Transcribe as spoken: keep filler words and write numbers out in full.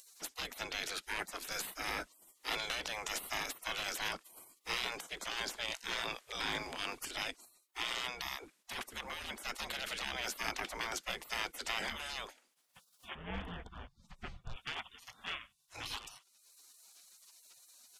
take the data parts of this uh, and writing this uh, story as well. And you can see on line one today. And uh, Doctor Good morning, so thank you for joining us now, Doctor Manisberg, uh, today. How are you?